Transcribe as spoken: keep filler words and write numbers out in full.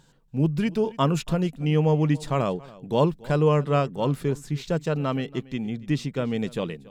মুদ্রিত আনুষ্ঠানিক নিয়মাবলী ছাড়াও গল্ফ খেলোয়াড়রা গল্ফের শিষ্টাচার নামে একটি নির্দেশিকা মেনে চলেন।